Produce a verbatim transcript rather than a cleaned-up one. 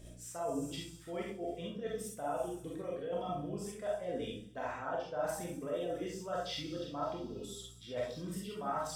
Saúde foi o entrevistado do programa Música é Lei, da Rádio da Assembleia Legislativa de Mato Grosso, dia quinze de março